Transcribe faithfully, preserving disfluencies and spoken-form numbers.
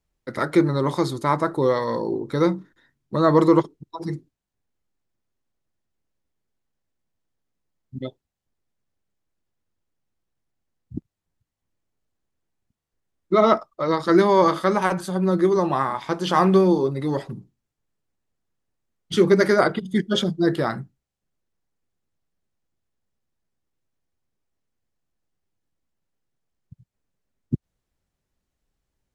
اتأكد من الرخص بتاعتك و- وكده. وانا برضو الرخص بتاعتي. لا لا، خليه خلي حد صاحبنا يجيبه، لو ما حدش عنده نجيبه احنا. شوف كده كده اكيد في شاشة هناك يعني.